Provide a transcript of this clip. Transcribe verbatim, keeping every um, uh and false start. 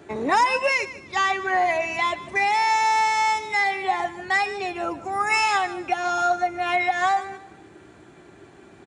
And I wish I were a friend. I love my little ground dog and I love